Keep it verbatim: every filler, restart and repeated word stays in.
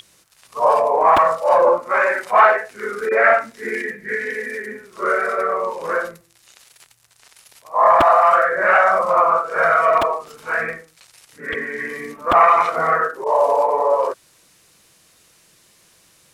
So our foes may fight to the end, T Gs will win. I am a Delta saint, means honor, glory.